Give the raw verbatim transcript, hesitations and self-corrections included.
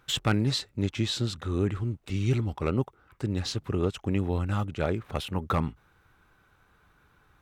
پننس نیٚچِوِ سٕنٛز گٲڑۍ ہُند تیل مۄکلنُک تہٕ نصف رٲژ کُنہِ وٲناکھ جایہ پھسنُک غم